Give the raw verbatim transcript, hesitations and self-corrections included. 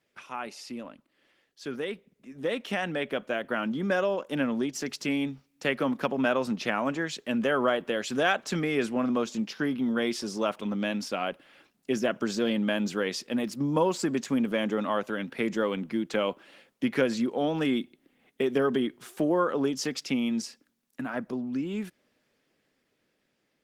high ceiling. So they they can make up that ground. You medal in an Elite sixteen, take home a couple medals in challengers, and they're right there. So that, to me, is one of the most intriguing races left on the men's side, is that Brazilian men's race. And it's mostly between Evandro and Arthur and Pedro and Guto, because you only it, there will be four Elite sixteens, and I believe